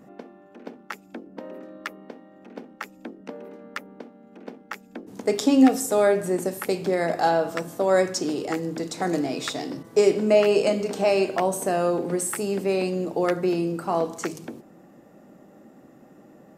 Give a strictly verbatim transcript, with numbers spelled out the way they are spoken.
The King of Swords is a figure of authority and determination. It may indicate also receiving or being called to